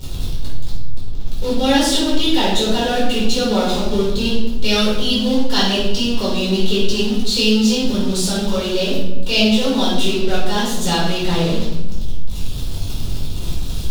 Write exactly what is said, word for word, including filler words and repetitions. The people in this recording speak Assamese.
উপৰাষ্ট্ৰপতিৰ কাৰ্যকালৰ তৃতীয় বৰ্ষপূৰ্তিত তেওঁৰ ই বুক কানেক্টিং কমিউনিকেটিং চেঞ্জিং উন্মোচন কৰিলে কেন্দ্ৰীয় মন্ত্ৰী প্ৰকাশ জাভড়েকাৰে।